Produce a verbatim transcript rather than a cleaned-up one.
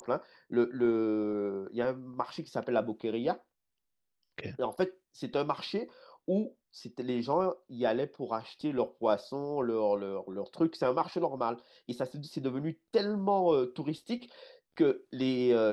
Hein. Le, le... Il y a un marché qui s'appelle la Boqueria. Okay. Et en fait, c'est un marché où c'était, les gens y allaient pour acheter leurs poissons, leurs leur, leur trucs. C'est un marché normal. Et ça, c'est devenu tellement euh, touristique que les... Euh,